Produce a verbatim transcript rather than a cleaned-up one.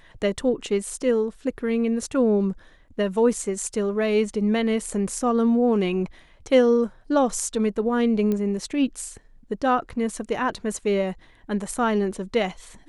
their torches still flickering in the storm, their voices still raised in menace and solemn warning, till, lost amid the windings in the streets, the darkness of the atmosphere and the silence of death